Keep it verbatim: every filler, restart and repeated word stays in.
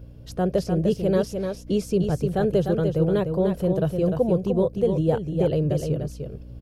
manifestantes indígenas y simpatizantes durante una concentración con motivo del día de la invasión.